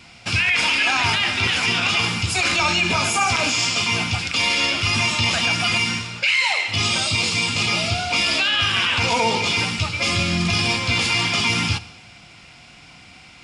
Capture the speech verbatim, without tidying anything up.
这叫一passage。